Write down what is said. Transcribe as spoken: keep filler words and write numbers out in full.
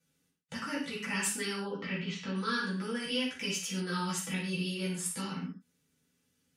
Такое прекрасное утро без тумана было редкостью на острове Ривенсторм.